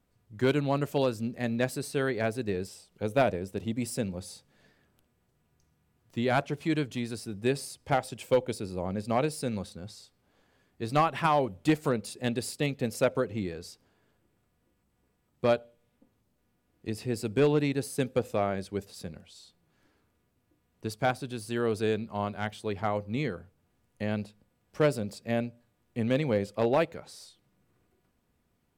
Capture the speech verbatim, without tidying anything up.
good and wonderful as, and necessary as it is, as that is, that he be sinless, the attribute of Jesus that this passage focuses on is not his sinlessness, is not how different and distinct and separate he is, but is his ability to sympathize with sinners. This passage zeroes in on actually how near and present and, in many ways, alike us